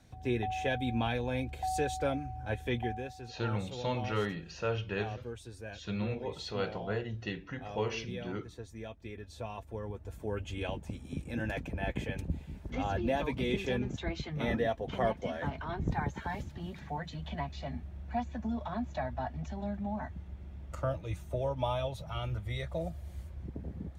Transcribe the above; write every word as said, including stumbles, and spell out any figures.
Selon Sanjoy SageDev, ce nombre serait en réalité plus proche de Uh, navigation and Apple CarPlay. By OnStar's high-speed four G connection. Press the blue OnStar button to learn more. Currently four miles on the vehicle.